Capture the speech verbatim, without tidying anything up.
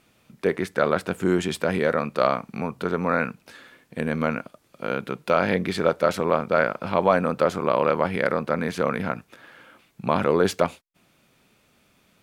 tekisi tällaista fyysistä hierontaa, mutta semmoinen enemmän ä, tota, henkisellä tasolla tai havainnon tasolla oleva hieronta, niin se on ihan mahdollista.